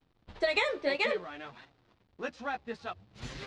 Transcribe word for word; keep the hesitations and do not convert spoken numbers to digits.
Did I get him? Did I get him? Okay, Rhino. Let's wrap this up.